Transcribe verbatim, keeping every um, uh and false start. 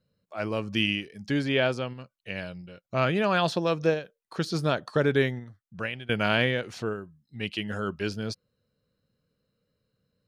I love the enthusiasm. And, uh, you know, I also love that Chris is not crediting Brandon and I for making her business.